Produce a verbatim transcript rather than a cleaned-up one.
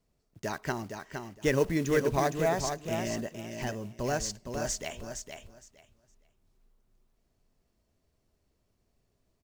Dot com. Dot com. Again, hope you enjoyed, Again, the, hope podcast, you enjoyed the podcast and, and have a blessed, blessed day. Blessed day.